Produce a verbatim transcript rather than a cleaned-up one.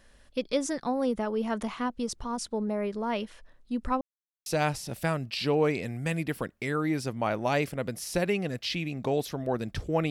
It isn't only that we have the happiest possible married life, you probably success. I found joy in many different areas of my life, and I've been setting and achieving goals for more than twenty